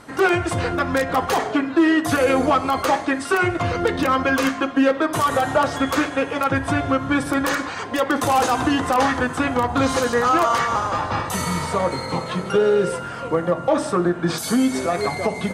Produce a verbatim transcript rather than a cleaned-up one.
Things that make a fucking D J wanna fucking sing. Me can't believe the baby mother dash the kidney in the thing we pissing in. Baby father Peter with the thing I'm listening. These are the fucking days when you hustle in the streets like a fucking